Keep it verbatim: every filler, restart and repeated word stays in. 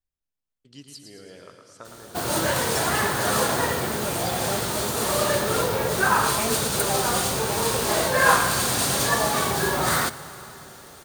Gitmiyor ya. Sen ne diyorsun?